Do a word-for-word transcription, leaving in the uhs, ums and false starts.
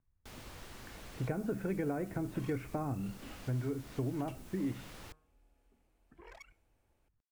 Die ganze Frickelei kannst du dir sparen, wenn du es so machst wie ich.